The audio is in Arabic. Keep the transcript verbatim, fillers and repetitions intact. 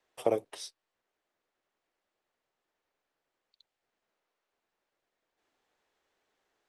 فركز.